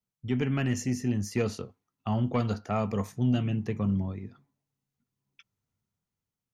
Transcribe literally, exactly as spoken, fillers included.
Yo permanecí silencioso, aun cuando estaba profundamente conmovido.